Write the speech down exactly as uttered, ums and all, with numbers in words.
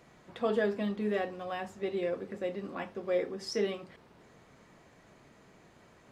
I told you I was going to do that in the last video because I didn't like the way it was sitting.